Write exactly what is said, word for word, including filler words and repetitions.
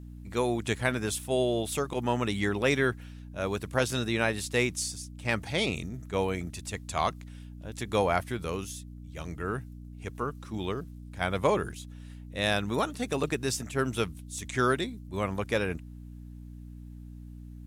go to kind of this full circle moment a year later uh, with the President of the United States campaign going to TikTok uh, to go after those younger, hipper, cooler kind of voters. And we want to take a look at this in terms of security. We want to look at it in